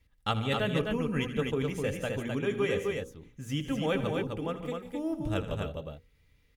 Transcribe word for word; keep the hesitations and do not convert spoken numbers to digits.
আমি এটা নতুন নৃত্য শৈলী চেষ্টা কৰিবলৈ গৈ আছোঁ, যিটো মই ভাবোঁ তোমালোকে খুব ভাল পাবা।